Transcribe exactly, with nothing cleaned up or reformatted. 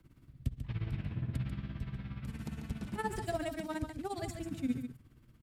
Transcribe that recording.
How's it going, everyone? You're listening to